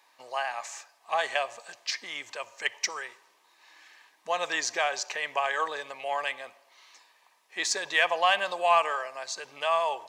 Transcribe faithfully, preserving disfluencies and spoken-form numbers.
laugh. I have achieved a victory. One of these guys came by early in the morning and he said, "Do you have a line in the water?" And I said, "No."